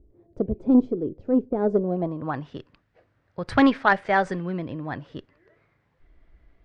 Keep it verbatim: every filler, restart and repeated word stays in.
to potentially three thousand women in one hit, or twenty-five thousand women in one hit.